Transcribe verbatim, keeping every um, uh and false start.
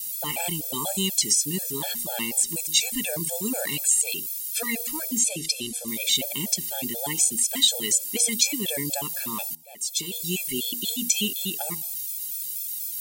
by adding volume to smooth live lines with Juvederm Volure X C. For important safety information and to find a licensed specialist, visit Juvederm dot com. That's J U V E D E R